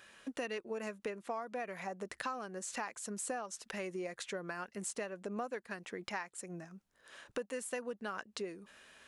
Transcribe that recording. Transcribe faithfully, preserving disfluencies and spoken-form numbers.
that it would have been far better had the colonists taxed themselves to pay the extra amount instead of the mother country taxing them. But this they would not do.